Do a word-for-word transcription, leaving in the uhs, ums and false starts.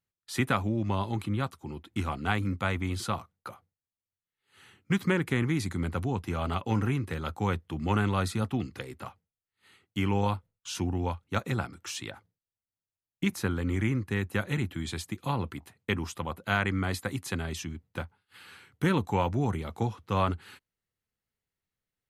Sitä huumaa onkin jatkunut ihan näihin päiviin saakka. Nyt melkein viisikymmentävuotiaana on rinteellä koettu monenlaisia tunteita. Iloa, surua ja elämyksiä. Itselleni rinteet ja erityisesti alpit edustavat äärimmäistä itsenäisyyttä, pelkoa vuoria kohtaan